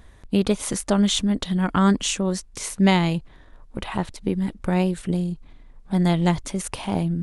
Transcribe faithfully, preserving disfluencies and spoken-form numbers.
Edith's astonishment and her Aunt Shaw's dismay would have to be met bravely when their letters came.